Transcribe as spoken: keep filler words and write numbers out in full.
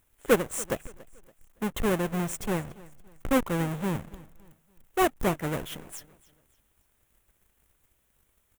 "Fiddlestick," retorted Miss Terry, poker in hand. "What decorations?"